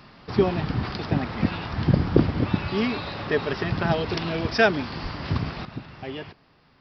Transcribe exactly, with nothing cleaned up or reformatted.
Están aquí. Y te presentas a otro nuevo examen. Allá